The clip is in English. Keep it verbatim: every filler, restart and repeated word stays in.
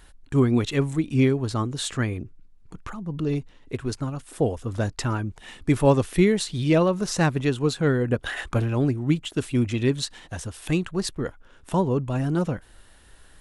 during which every ear was on the strain, but probably it was not a fourth of that time before the fierce yell of the savages was heard, but it only reached the fugitives as a faint whisper, followed by another.